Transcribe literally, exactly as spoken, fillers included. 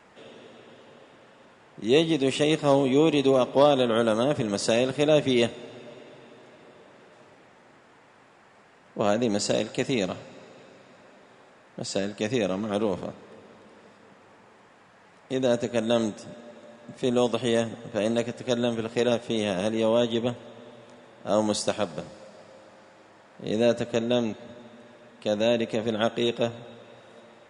يجد شيخه يورد أقوال العلماء في المسائل الخلافية، وهذه مسائل كثيرة مسائل كثيرة معروفة. إذا تكلمت في الأضحية فإنك تتكلم في الخلاف فيها هل هي واجبة أو مستحبة. إذا تكلمت كذلك في العقيقة